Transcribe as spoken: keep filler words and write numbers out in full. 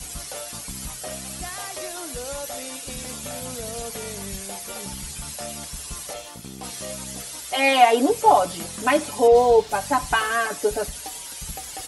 That you love me if you love me. É, aí não pode. Mas roupa, sapato, essas